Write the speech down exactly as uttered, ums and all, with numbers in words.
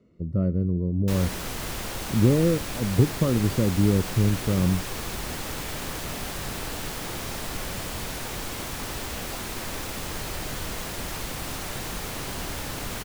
We'll dive in a little more. Where a big part of this idea came from